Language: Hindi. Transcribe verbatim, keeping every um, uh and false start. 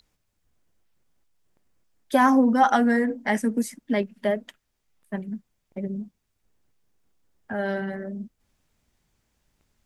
क्या होगा अगर ऐसा कुछ लाइक दैट।